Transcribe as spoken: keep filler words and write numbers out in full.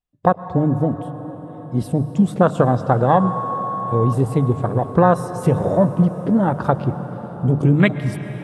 pas de point de vente. Ils sont tous là sur Instagram, euh, ils essayent de faire leur place, c'est rempli plein à craquer. Donc le mec qui se